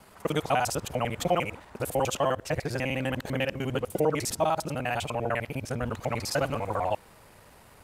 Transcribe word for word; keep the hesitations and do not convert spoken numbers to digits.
Through classes, twenty twenty, the four-star Texas A and M committed moved four spots in the national rankings and number twenty-seven overall.